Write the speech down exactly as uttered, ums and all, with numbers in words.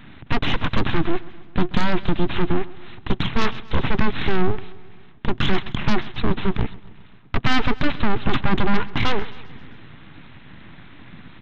to touch each other, to gaze at each other, to clasp each other's hands, to press close to each other. But there was a distance which they did not pass.